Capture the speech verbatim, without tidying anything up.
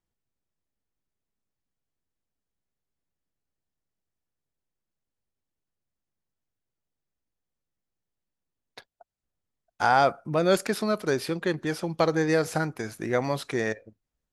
Ah, bueno, es que es una tradición que empieza un par de días antes. Digamos que